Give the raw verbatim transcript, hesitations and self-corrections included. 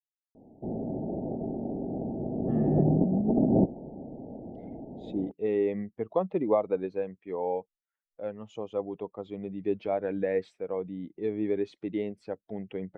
Sì, ehm, per quanto riguarda ad esempio, ehm, non so se hai avuto occasione di viaggiare all'estero, di, ehm, vivere esperienze appunto in